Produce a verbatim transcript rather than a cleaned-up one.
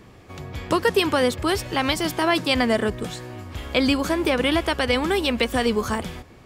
Poco tiempo después, la mesa estaba llena de rotus. El dibujante abrió la tapa de uno y empezó a dibujar.